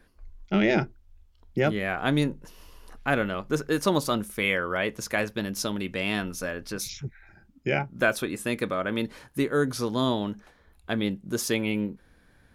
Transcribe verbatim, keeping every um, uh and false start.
Oh yeah. Yep. Yeah. I mean, I don't know. This it's almost unfair, right? This guy's been in so many bands that it just yeah. That's what you think about. I mean, the Ergs alone. I mean, the singing